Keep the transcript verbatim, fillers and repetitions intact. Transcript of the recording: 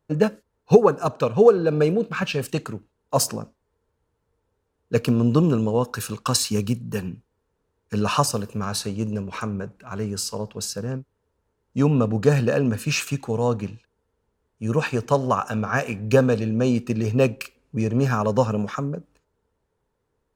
ده هو الأبتر، هو اللي لما يموت محدش هيفتكره أصلا. لكن من ضمن المواقف القاسية جدا اللي حصلت مع سيدنا محمد عليه الصلاة والسلام، يوم ما أبو جهل قال مفيش فيكو راجل يروح يطلع أمعاء الجمل الميت اللي هناك ويرميها على ظهر محمد،